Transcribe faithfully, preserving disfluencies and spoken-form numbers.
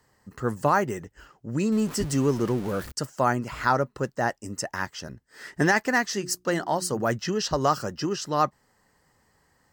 provided we need to do a little work to find how to put that into action. And that can actually explain also why Jewish halacha, Jewish law,